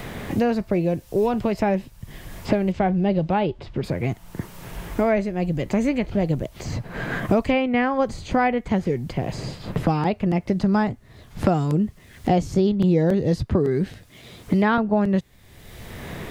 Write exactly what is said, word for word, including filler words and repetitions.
Those are pretty good. one point five seven five megabytes per second. Or is it megabits? I think it's megabits. Okay, now let's try the tethered test. Fi connected to my phone, as seen here as proof. And now I'm going to